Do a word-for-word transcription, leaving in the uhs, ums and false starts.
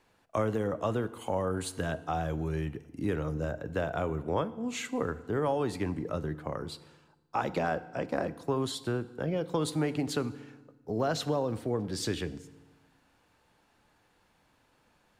Are there other cars that I would, you know, that, that I would want? Well, sure. There are always going to be other cars. I got, I got close to, I got close to making some less well-informed decisions.